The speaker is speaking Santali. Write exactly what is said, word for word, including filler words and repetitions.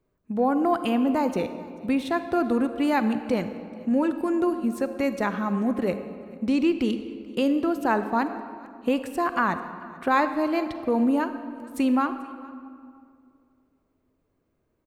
ᱵᱚᱨᱱᱚ ᱮᱢ ᱮᱫᱟᱭ ᱡᱮ ᱵᱤषᱟᱠᱛᱚ ᱫᱩᱨᱤᱵᱽ ᱨᱮᱭᱟᱜ ᱢᱤᱫᱴᱮᱱ ᱢᱩᱞᱠᱩᱱᱫᱩ ᱦᱤᱥᱟᱹᱵᱽᱛᱮ ᱡᱟᱦᱟᱸ ᱢᱩᱫᱽᱨᱮ ᱰᱤᱰᱤᱴᱤ, ᱮᱱᱰᱳᱥᱟᱞᱯᱷᱟᱱ, ᱦᱮᱠᱥᱟ ᱟᱨ ᱴᱨᱟᱭᱵᱷᱮᱞᱮᱱᱴ ᱠᱨᱳᱢᱤᱭᱟ, ᱥᱤᱢᱟ,